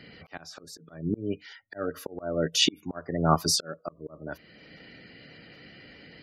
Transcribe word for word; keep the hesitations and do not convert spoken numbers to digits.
podcast hosted by me, Eric Fulweiler, Chief Marketing Officer of eleven F.